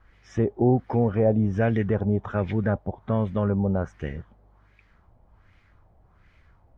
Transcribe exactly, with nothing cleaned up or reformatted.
C'est au qu'on réalisa les derniers travaux d'importance dans le monastère.